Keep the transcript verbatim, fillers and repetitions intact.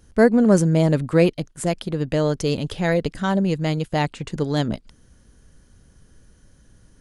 Bergman was a man of great executive ability and carried economy of manufacture to the limit.